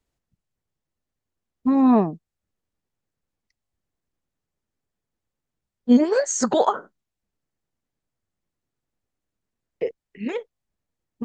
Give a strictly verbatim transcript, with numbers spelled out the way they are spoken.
うん。えー、すごっ。え、